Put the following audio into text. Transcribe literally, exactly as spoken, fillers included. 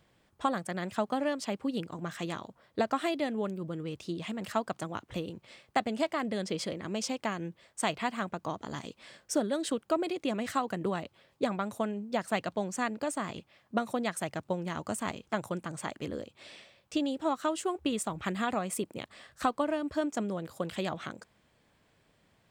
พอหลังจากนั้นเขาก็เริ่มใช้ผู้หญิงออกมาเขย่าแล้วก็ให้เดินวนอยู่บนเวทีให้มันเข้ากับจังหวะเพลงแต่เป็นแค่การเดินเฉยๆนะไม่ใช่การใส่ท่าทางประกอบอะไรส่วนเรื่องชุดก็ไม่ได้เตรียมให้เข้ากันด้วยอย่างบางคนอยากใส่กระโปรงสั้นก็ใส่บางคนอยากใส่กระโปรงยาวก็ใส่ต่างคนต่างใส่ไปเลยทีนี้พอเข้าช่วงปีสองพันห้าร้อยสิบเนี่ยเขาก็เริ่มเพิ่มจำนวนคนเขย่าหาง